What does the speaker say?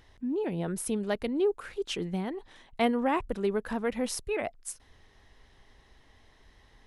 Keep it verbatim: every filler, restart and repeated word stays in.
Miriam seemed like a new creature then, and rapidly recovered her spirits.